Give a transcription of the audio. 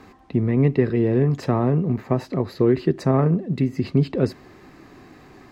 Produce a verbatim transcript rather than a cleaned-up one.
Die Menge der reellen Zahlen umfasst auch solche Zahlen, die sich nicht als